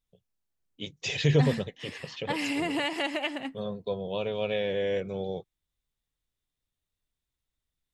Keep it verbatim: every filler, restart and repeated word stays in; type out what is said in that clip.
言ってるような気がしますけど、なんかもう我々の